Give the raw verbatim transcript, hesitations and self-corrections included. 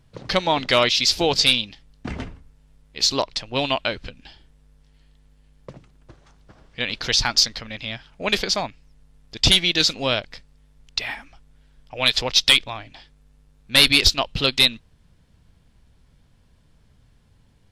Come on, guys, she's fourteen. It's locked and will not open. We don't need Chris Hansen coming in here. I wonder if it's on. The T V doesn't work. Damn. I wanted to watch Dateline. Maybe it's not plugged in